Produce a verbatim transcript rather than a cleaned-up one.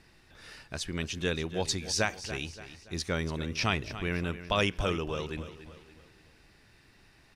As we mentioned earlier, what exactly is going on in China? We're in a bipolar world in